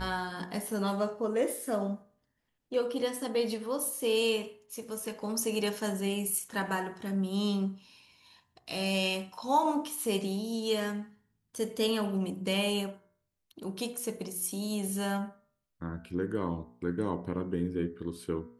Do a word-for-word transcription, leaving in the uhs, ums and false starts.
a- essa nova coleção. E eu queria saber de você, se você conseguiria fazer esse trabalho para mim, é, como que seria? Você tem alguma ideia? O que que você precisa? Ah, que legal, legal. Parabéns aí pelo seu